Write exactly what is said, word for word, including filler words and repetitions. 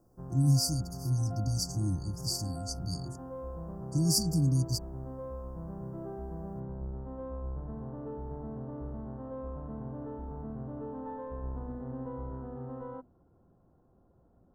and we seek to provide the best view of the stars above. There is something about this